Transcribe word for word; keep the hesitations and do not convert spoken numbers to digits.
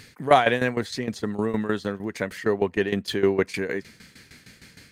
Right, and then we've seen some rumors, which I'm sure we'll get into, which uh,